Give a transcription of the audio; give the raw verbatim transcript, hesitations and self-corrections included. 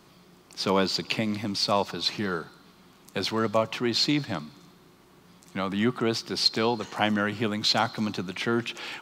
So as the King himself is here, as we're about to receive him, you know, the Eucharist is still the primary healing sacrament of the church.